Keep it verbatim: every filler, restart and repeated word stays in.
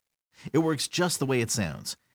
It works just the way it sounds.